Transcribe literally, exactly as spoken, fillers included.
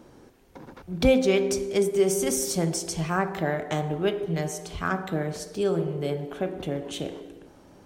Digit is the assistant to hacker and witnessed hacker stealing the encryptor chip.